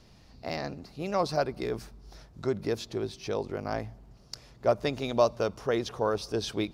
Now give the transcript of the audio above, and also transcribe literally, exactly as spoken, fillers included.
And he knows how to give good gifts to his children. I got thinking about the praise chorus this week.